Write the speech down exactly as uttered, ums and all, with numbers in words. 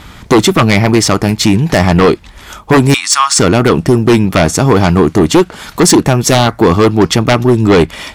tổ chức vào ngày hai mươi sáu tháng chín tại Hà Nội. Hội nghị do Sở Lao động Thương binh và Xã hội Hà Nội tổ chức có sự tham gia của hơn một trăm ba mươi người